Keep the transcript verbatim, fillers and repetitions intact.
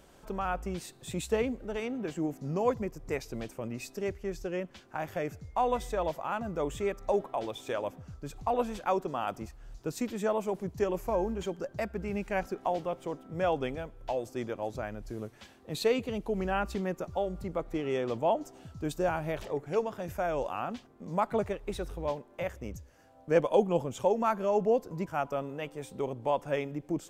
Automatisch systeem erin, dus u hoeft nooit meer te testen met van die stripjes erin. Hij geeft alles zelf aan en doseert ook alles zelf. Dus alles is automatisch. Dat ziet u zelfs op uw telefoon, dus op de appbediening krijgt u al dat soort meldingen, als die er al zijn natuurlijk. En zeker in combinatie met de antibacteriële wand, dus daar hecht ook helemaal geen vuil aan. Makkelijker is het gewoon echt niet. We hebben ook nog een schoonmaakrobot, die gaat dan netjes door het bad heen, die poetst